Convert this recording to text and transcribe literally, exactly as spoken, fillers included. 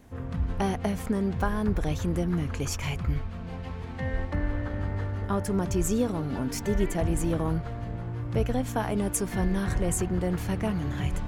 eröffnen bahnbrechende Möglichkeiten. Automatisierung und Digitalisierung, Begriffe einer zu vernachlässigenden Vergangenheit.